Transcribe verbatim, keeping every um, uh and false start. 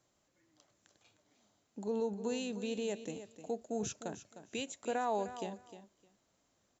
голубые береты кукушка петь караоке